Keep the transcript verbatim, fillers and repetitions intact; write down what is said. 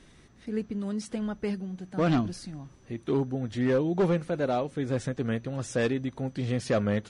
Felipe Nunes tem uma pergunta também para o senhor. Heitor, bom dia. O governo federal fez recentemente uma série de contingenciamentos